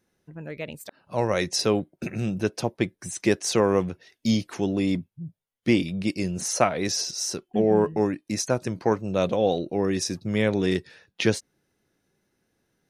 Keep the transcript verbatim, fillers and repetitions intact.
when they're getting started. All right, so the topics get sort of equally big in size, or mm-hmm. or is that important at all, or is it merely just